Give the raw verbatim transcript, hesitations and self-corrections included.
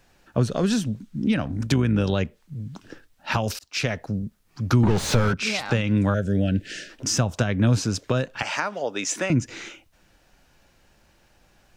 I was, I was just, you know, doing the like health check Google search yeah. thing where everyone self-diagnoses, but I have all these things.